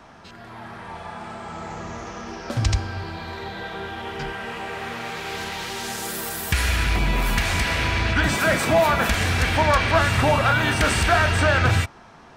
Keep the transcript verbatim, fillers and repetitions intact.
This next one is for a friend called Elisa Stanton.